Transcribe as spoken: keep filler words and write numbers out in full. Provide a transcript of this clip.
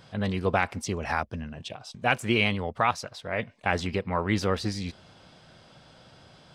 and then you go back and see what happened and adjust. That's the annual process, right? As you get more resources, you